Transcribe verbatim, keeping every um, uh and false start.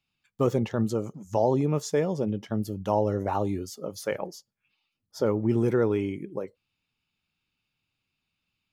both in terms of volume of sales and in terms of dollar values of sales. So we literally like